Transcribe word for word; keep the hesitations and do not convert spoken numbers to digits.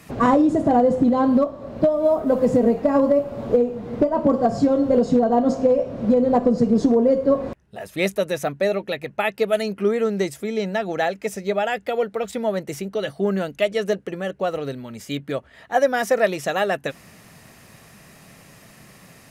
Ahí se estará destinando todo lo que se recaude eh, de la aportación de los ciudadanos que vienen a conseguir su boleto. Las fiestas de San Pedro Tlaquepaque van a incluir un desfile inaugural que se llevará a cabo el próximo veinticinco de junio en calles del primer cuadro del municipio. Además, se realizará la tercera